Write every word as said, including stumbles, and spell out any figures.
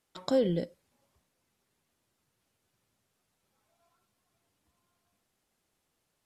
Teɛqel.